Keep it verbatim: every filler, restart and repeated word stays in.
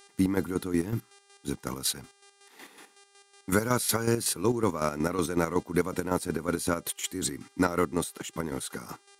Víme, kdo to je? Zeptala se. Vera Sáez Lourová, narozená roku devatenáct set devadesát čtyři, národnost španělská.